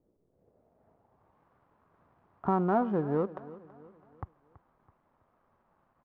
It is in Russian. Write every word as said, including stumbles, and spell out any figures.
Она живет.